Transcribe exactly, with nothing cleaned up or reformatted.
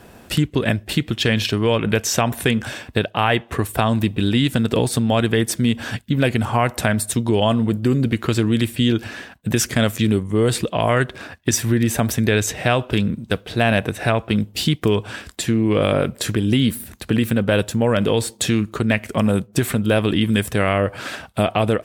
people and people change the world. And that's something that I profoundly believe. And it also motivates me, even like in hard times, to go on with Dunde, because I really feel this kind of universal art is really something that is helping the planet, that's helping people to uh, to believe, to believe in a better tomorrow, and also to connect on a different level, even if there are uh, other